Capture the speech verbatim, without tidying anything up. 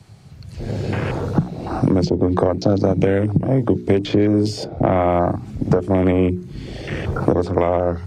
Mexican cartels out there, like good pitches. Uh, definitely, there was a lot of